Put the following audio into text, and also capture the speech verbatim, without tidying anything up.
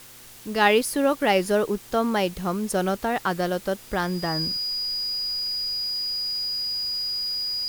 গাড়ী চোৰক ৰাইজৰ উত্তম মাধ্যম জনতাৰ আদালতত প্ৰাণদান